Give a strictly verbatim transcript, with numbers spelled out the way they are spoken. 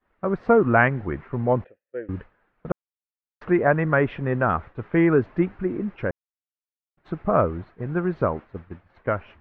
I was so languid from want of food that I had the animation enough to feel as deeply interested, suppose, in the results of the discussion.